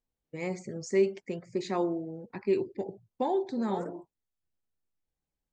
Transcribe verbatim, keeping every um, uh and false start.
Mestre, não sei, que tem que fechar o, aquele, o po- ponto, não.